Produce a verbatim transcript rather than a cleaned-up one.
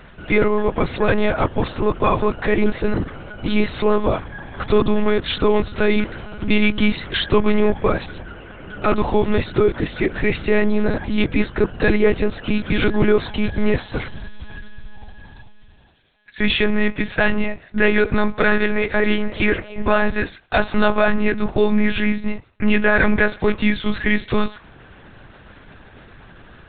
первого послания апостола Павла к Коринфянам есть слова: «Кто думает, что он стоит, берегись, чтобы не упасть». О духовной стойкости христианина епископ Тольяттинский и Жигулевский Нестор. Священное Писание дает нам правильный ориентир, базис, основание духовной жизни. Недаром Господь Иисус Христос